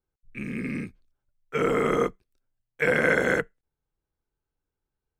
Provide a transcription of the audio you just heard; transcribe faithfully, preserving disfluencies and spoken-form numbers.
Mm, uh, uh.